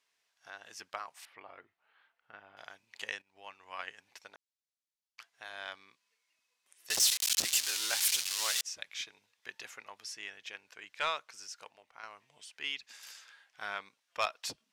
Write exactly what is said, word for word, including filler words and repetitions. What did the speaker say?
uh, is about flow uh, and getting one right into the next. Um, this particular left and right section, a bit different obviously in a Gen three car because it's got more power and more speed, um, but